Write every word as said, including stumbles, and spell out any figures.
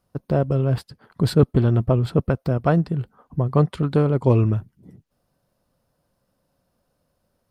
õpetajapõlvest, kus õpilane palus õpetaja pandil oma kontrolltööle kolme.